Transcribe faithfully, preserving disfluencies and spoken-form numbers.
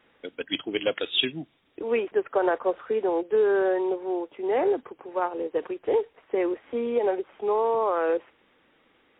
euh, bah, de lui trouver de la place chez vous. Oui, de ce qu'on a construit donc deux nouveaux tunnels pour pouvoir les abriter. C'est aussi un investissement euh,